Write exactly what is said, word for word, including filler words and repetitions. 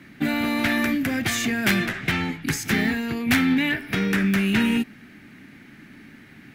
Long, but you, you still remember me.